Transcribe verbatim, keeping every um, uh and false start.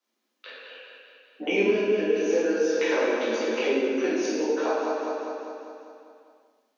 Newman and Villa's characters became the principal couple.